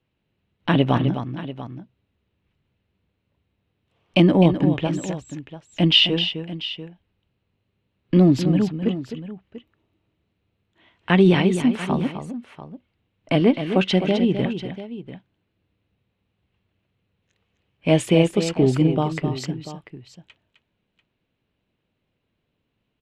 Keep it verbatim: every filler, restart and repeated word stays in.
Er det vann? Er det vann? En åpen plass, en sjø, en sjø. Noen som roper. Er det jeg som faller? Eller fortsetter jeg videre? Jeg ser på skogen bak huset.